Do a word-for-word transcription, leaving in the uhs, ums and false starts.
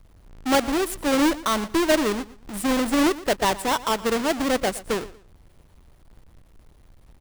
मध्येच कोणी आमटीवरील झुणझुणीत कटाचा आग्रह धरत असतो.